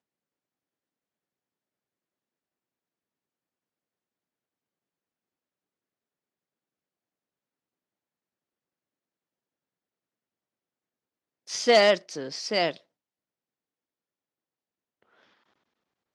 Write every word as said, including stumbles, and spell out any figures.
Certo, cer